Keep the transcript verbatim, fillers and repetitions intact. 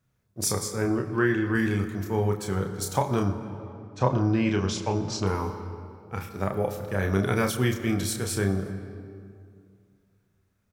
on Saturday, and really, really looking forward to it, because Tottenham, Tottenham need a response now after that Watford game, and, and as we've been discussing